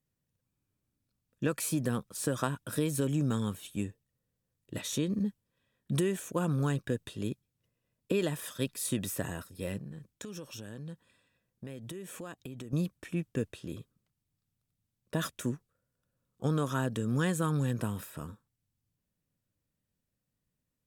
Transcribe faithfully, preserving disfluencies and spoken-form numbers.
L'Occident sera résolument vieux, la Chine, deux fois moins peuplée, et l'Afrique subsaharienne, toujours jeune, mais deux fois et demi plus peuplée. Partout, on aura de moins en moins d'enfants.